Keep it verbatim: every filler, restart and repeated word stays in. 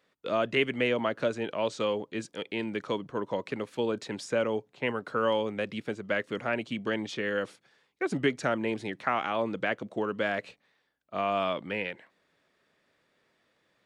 Uh, David Mayo, my cousin, also is in the COVID protocol. Kendall Fuller, Tim Settle, Cameron Curl in that defensive backfield. Heineke, Brandon Sheriff. You got some big-time names in here. Kyle Allen, the backup quarterback. Uh, man.